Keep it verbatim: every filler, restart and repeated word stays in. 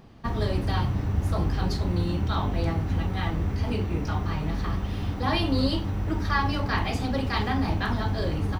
เลยจะส่งคำชมนี้ต่อไปยังพนักงานท่านอื่นๆต่อไปนะคะแล้วอย่างนี้ลูกค้ามีโอกาสได้ใช้บริการด้านไหนบ้างแล้วเอ่ย